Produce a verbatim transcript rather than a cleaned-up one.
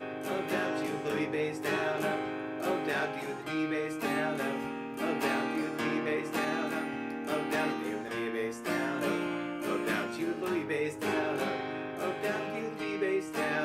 up down to the B bass down up, up down to the D bass down up, up down to the B bass down up, up down to the D bass down up, up down to the B bass down up, up down to the D bass down.